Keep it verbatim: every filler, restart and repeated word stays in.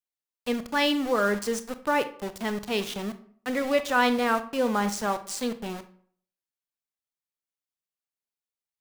In plain words is the frightful temptation under which I now feel myself sinking.